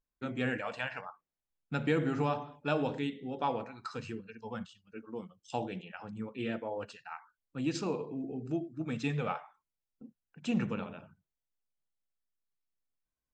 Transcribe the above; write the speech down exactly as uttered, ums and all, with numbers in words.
跟别人聊天是吧？那别人比如说，来我给我把我这个课题、我的这个问题、我这个论文抛给你，然后你用 A I 帮我解答，我一次五五五美金，对吧？禁止不了的。